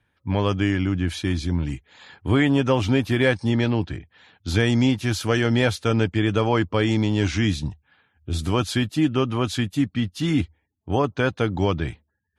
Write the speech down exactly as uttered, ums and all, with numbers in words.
молодые люди всей земли, вы не должны терять ни минуты. Займите свое место на передовой по имени «Жизнь». С двадцати до двадцати пяти — вот это годы.